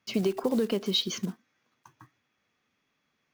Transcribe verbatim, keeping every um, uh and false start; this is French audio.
Suit des cours de catéchisme.